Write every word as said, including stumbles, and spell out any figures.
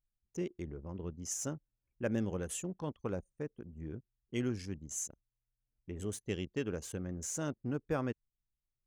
et le vendredi saint, la même relation qu'entre la fête Dieu et le jeudi saint. Les austérités de la semaine sainte ne permettent